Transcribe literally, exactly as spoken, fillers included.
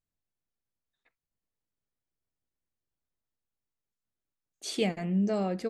甜的就